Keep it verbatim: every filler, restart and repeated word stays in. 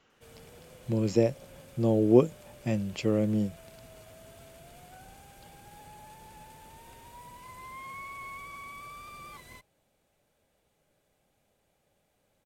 Mozell Norwood and Jeremiah